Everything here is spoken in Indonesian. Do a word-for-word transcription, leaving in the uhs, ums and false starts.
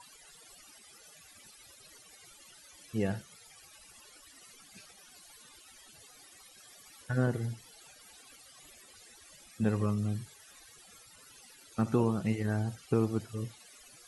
Iya. Bener. Bener banget. Nah tuh, iya, betul betul.